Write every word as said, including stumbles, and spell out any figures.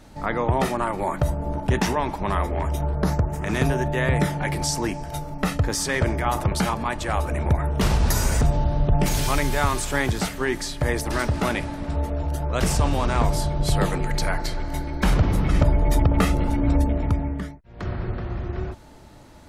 I go home when I want, get drunk when I want, and end of the day, I can sleep. Because saving Gotham's not my job anymore. Hunting down strangest freaks pays the rent plenty. Let someone else serve and protect.